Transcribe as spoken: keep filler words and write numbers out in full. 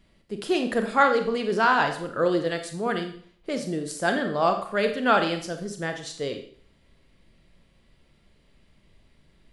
The king could hardly believe his eyes when early the next morning his new son-in-law craved an audience of his majesty.